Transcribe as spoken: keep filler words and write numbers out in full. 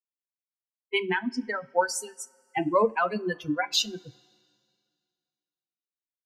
They mounted their horses and rode out in the direction of the